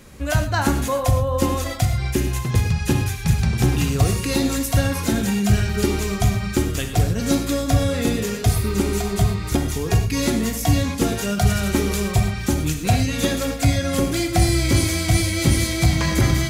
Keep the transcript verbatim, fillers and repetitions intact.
gran tambor. Y hoy que no estás a mi lado, recuerdo cómo eres tú, porque me siento acabado, vivir ya no quiero vivir.